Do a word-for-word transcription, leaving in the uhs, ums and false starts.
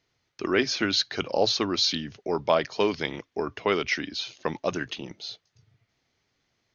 The racers could also receive or buy clothing or toiletries from other teams.